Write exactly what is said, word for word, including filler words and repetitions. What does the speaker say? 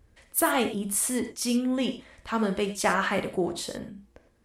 再一次经历他们被加害的过程。